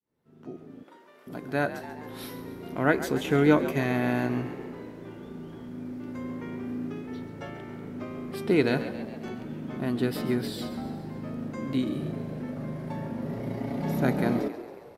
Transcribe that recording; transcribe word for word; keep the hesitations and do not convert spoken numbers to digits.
like that. Alright, so chariot can stay there and just use the second